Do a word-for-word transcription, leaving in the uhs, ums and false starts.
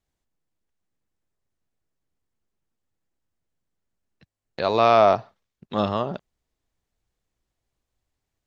Ela. Aham.